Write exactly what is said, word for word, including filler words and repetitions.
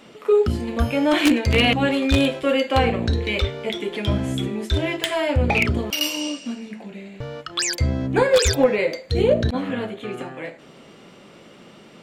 空気に負けないので、代わりにストレートアイロンでやっていきます。でもストレートアイロンだと多分、何これ何これえマフラーできるじゃんこれ。